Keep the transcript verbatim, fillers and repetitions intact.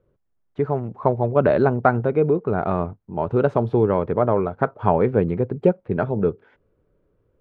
chứ không không không có để lăn tăn tới cái bước là ờ mọi thứ đã xong xuôi rồi thì bắt đầu là khách hỏi về những cái tính chất thì nó không được.